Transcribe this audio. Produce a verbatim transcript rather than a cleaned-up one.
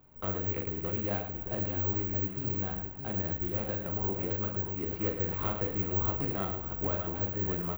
قال الهيئة الإدارية الجهوية الاثنين أن البلاد تمر بأزمة سياسية حادة وخطيرة وتهدد